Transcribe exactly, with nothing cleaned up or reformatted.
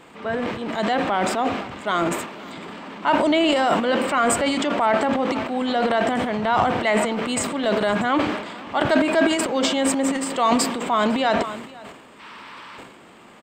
In other parts of France. अब उन्हें मतलब फ्रांस का ये जो पार्ट था बहुत ही कूल लग रहा था, ठंडा और प्लेजेंट पीसफुल लग रहा था, और कभी कभी इस ओशियंस में से स्टॉर्म्स तूफान भी आते